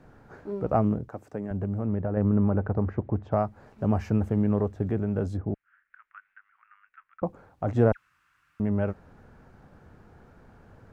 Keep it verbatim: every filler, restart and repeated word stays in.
በጣም ከፍተኛ እንደሚሆን ሜዳ ላይ ምንም መለከተም ሽኩቻ ለማሸነፍ የሚኖረው ትግል እንደዚሁ ከባድ እንደሚሆን ነው የምንጠብቀው አልጄሪያ የሚመር